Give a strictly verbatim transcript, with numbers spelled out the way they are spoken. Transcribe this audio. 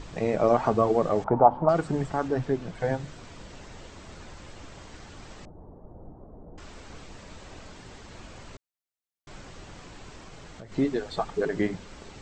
ايه اروح ادور او كده عشان اعرف ان في حد هيفيدني، فاهم؟ اكيد يا صاحبي، رجيت.